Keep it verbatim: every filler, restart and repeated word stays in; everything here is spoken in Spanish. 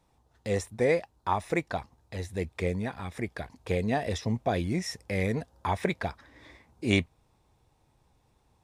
es de África, es de Kenia, África. Kenia es un país en África. Y